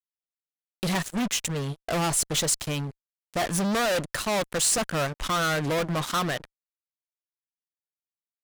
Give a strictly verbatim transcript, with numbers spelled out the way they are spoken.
It hath reached me, O auspicious king, that Zimurd called for succour upon our Lord Mohammed.